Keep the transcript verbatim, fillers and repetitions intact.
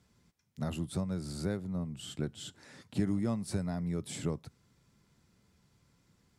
narzucone z zewnątrz, lecz kierujące nami od środka.